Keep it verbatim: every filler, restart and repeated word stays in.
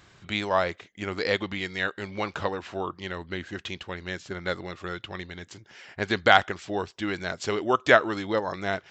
be like, you know, the egg would be in there in one color for, you know, maybe fifteen, twenty minutes, then another one for another twenty minutes, and, and then back and forth doing that. So it worked out really well on that.